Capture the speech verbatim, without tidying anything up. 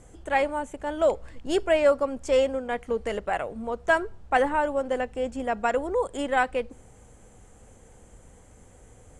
త్రైమాసికంలో ఈ ప్రయోగం చేయనున్నట్లు తెలిపారు. మొత్తం పదహారు వందల కేజీల బరువును ఈ రాకెట్